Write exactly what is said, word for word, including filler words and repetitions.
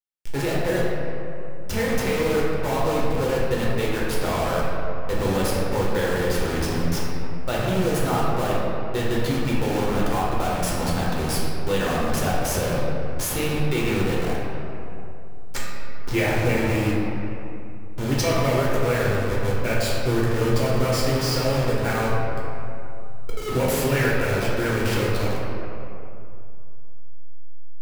Because yeah, Terry Taylor probably could have been a bigger star in the list for various reasons, but he was not like the, the two people we're going to talk about in singles matches later on in this episode. Sting bigger than that. Yeah, and we, we talk about Ric Flair, but that's where we really talk about Sting selling and how what Flair does really shows up.